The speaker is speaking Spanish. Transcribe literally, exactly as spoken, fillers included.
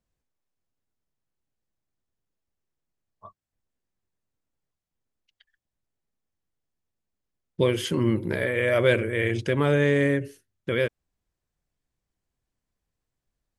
Pues, mm, eh, a ver, el tema de... te voy a